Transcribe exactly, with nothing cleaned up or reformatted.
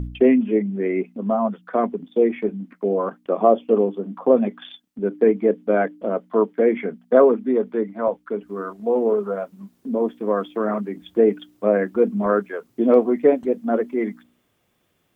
changing the amount of compensation for the hospitals and clinics that they get back uh, per patient. That would be a big help because we're lower than most of our surrounding states by a good margin. You know, if we can't get Medicaid